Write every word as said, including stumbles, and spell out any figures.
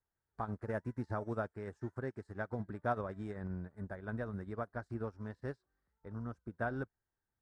pancreatitis aguda que sufre, que se le ha complicado allí en, en Tailandia, donde lleva casi dos meses en un hospital